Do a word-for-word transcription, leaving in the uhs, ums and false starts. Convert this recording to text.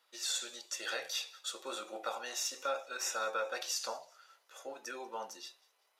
Sunni-Tehreek s'oppose au groupe armé Sipah-e-Sahaba Pakistan, pro-Deobandi.